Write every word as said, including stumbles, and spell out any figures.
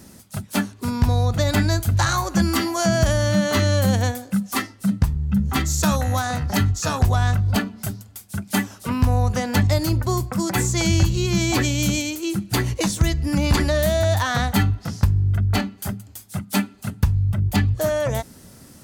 more than a thousand words. So wise, so wise, more than any book could say. It's written in her eyes.